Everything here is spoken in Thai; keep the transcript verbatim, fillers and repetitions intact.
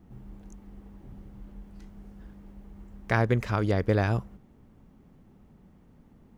กลายเป็นข่าวใหญ่ไปแล้ว